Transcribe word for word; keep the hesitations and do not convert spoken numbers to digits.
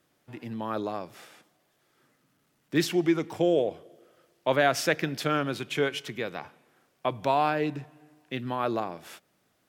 in my love. This will be the core of our second term as a church together. Abide in my love.